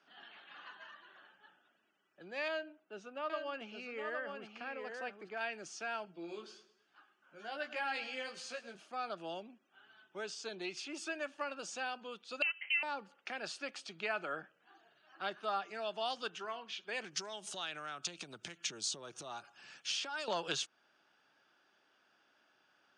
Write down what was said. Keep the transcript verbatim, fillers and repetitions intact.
And then there's another one here who kind of looks like the guy in the sound booth. Another guy here sitting in front of him. Where's Cindy? She's sitting in front of the sound booth, so that crowd kind of sticks together. I thought, you know, of all the drones, they had a drone flying around taking the pictures, so I thought, Shiloh is